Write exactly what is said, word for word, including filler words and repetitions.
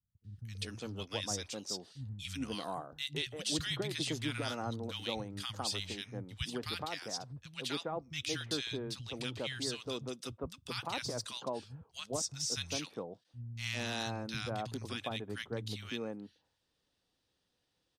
in terms, in terms of, of what my essentials, essentials even, even are. It, it, which, which is great, great because, because you've got, got an ongoing conversation, conversation with your podcast, podcast which, which I'll make sure to, to, to link up here. So, so the, the, the, the, the podcast is called What's Essential, and uh, people can find it at Greg McKeown